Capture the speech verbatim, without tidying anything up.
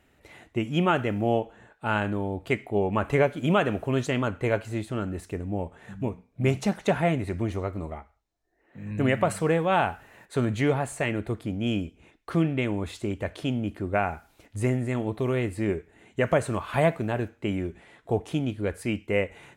で、今でも、あの、結構、まあ手書き、今でもこの時代まだ手書きする人なんですけども、もうめちゃくちゃ早いんですよ、文章を書くのが。でもやっぱそれは、そのじゅうはっさいの時に訓練をしていた筋肉が全然衰えず、やっぱりその速くなるっていう、こう筋肉がついて、